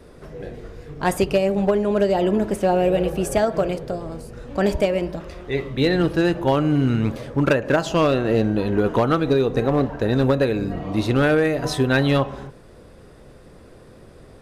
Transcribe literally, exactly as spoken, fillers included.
Así que es un buen número de alumnos que se va a ver beneficiado con estos, con este evento. Eh, ¿Vienen ustedes con un retraso en, en, en lo económico? Digo, tengamos teniendo en cuenta que el diecinueve hace un año